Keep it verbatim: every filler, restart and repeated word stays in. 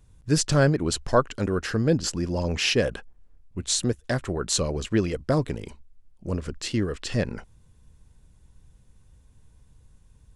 This time it was parked under a tremendously long shed, which Smith afterward saw was really a balcony, one of a tier of ten.